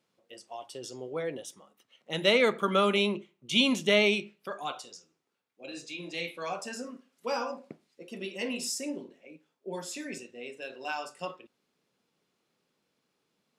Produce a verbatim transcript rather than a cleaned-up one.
is Autism Awareness Month. And they are promoting Jeans Day for Autism. What is Jeans Day for Autism? Well, it can be any single day or series of days that allows companies